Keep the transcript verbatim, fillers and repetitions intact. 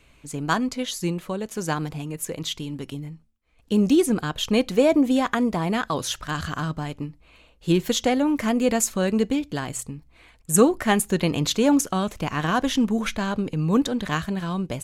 semantisch sinnvolle Zusammenhänge zu entstehen beginnen. In diesem Abschnitt werden wir an deiner Aussprache arbeiten. Hilfestellung kann dir das folgende Bild leisten. So kannst du den Entstehungsort der arabischen Buchstaben im Mund- und Rachenraum besser